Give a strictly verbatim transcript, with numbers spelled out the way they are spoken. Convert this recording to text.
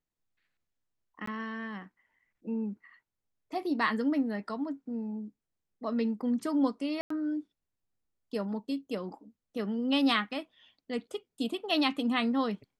À, ừm, thế thì bạn giống mình rồi, có một ừm, bọn mình cùng chung một cái, ưm, kiểu, một cái kiểu kiểu nghe nhạc ấy, là thích chỉ thích nghe nhạc thịnh hành thôi.